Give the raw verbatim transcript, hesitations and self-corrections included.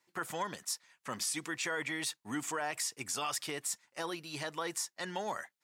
Performance, from superchargers, roof racks, exhaust kits, L E D headlights, and more.